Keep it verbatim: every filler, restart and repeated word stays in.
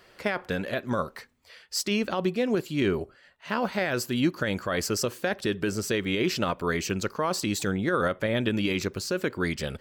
captain at Merck. Steve, I'll begin with you. How has the Ukraine crisis affected business aviation operations across Eastern Europe and in the Asia-Pacific region?